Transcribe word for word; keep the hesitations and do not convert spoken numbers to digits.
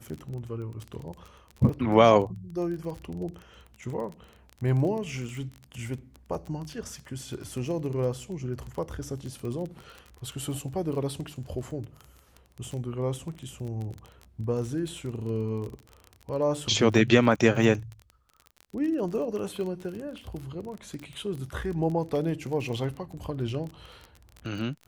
fait, tout le monde va aller au restaurant. Voilà, tout le monde Waouh. a envie de voir tout le monde, tu vois. Mais moi, je, je, vais, je vais pas te mentir, c'est que ce, ce genre de relations, je les trouve pas très satisfaisantes parce que ce ne sont pas des relations qui sont profondes. Ce sont des relations qui sont basées sur, euh, voilà, sur des... Sur des biens matériels. Oui, en dehors de l'aspect matériel, je trouve vraiment que c'est quelque chose de très momentané, tu vois. Genre, j'arrive pas à comprendre les gens. Mhm.